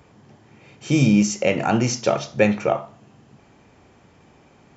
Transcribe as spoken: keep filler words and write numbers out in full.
He is an undischarged bankrupt.